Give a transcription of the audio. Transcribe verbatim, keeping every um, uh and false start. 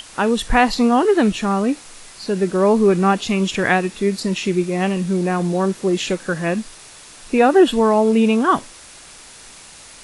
"I was passing on to them, Charlie," said the girl who had not changed her attitude since she began and who now mournfully shook her head. "The others were all leading up."